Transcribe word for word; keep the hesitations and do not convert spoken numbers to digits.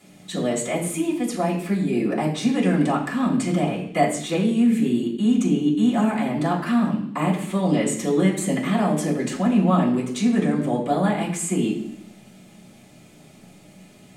List and see if it's right for you at Juvederm dot com today. That's J U V E D E R N dot com. Add fullness to lips in adults over twenty-one with Juvederm Volbella X C.